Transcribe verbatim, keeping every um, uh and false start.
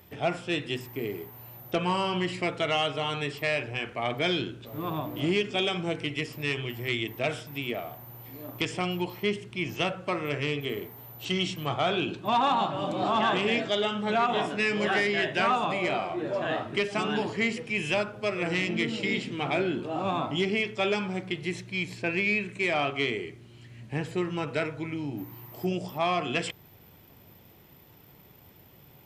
हर से जिसके तमाम इश्वत राज़ान शहर हैं पागल, यही कलम है कि जिसने मुझे ये दर्स दिया कि संग खिश्त की जद पर रहेंगे शीश महल। यही कलम है कि जिसने मुझे ये दर्स दिया कि संग खिश्त की जद पर रहेंगे शीश महल। यही कलम है कि जिसकी शरीर के आगे है सुरमा दरगुलू खूंखार लश्कर